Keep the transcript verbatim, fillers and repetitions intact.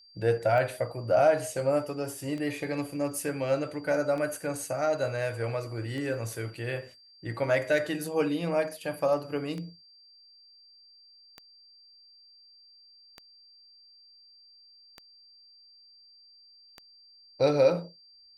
De tarde, faculdade, semana toda assim, daí chega no final de semana pro cara dar uma descansada, né? Ver umas gurias, não sei o quê. E como é que tá aqueles rolinhos lá que tu tinha falado pra mim? Aham.